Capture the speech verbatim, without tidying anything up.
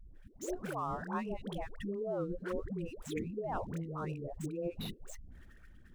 So far, I had kept below the North eighth Street belt in my investigations.